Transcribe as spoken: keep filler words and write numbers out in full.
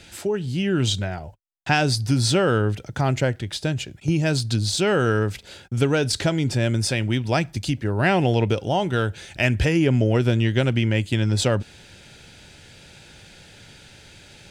for years now, has deserved a contract extension. He has deserved the Reds coming to him and saying, we'd like to keep you around a little bit longer and pay you more than you're going to be making in this arbitration.